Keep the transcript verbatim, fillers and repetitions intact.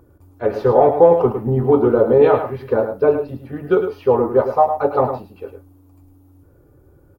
Elle se rencontre du niveau de la mer jusqu'à d'altitude sur le versant atlantique.